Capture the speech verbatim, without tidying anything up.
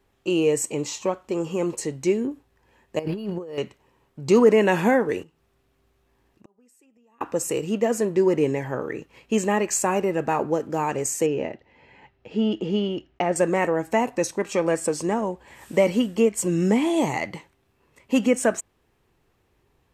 is instructing him to do, that he would do it in a hurry. But we see the opposite. He doesn't do it in a hurry. He's not excited about what God has said. He, he, as a matter of fact, the scripture lets us know that he gets mad. He gets upset.